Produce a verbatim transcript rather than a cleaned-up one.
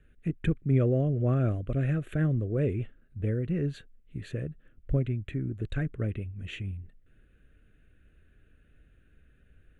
"It took me a long while, but I have found the way. There it is," he said, pointing to the typewriting machine.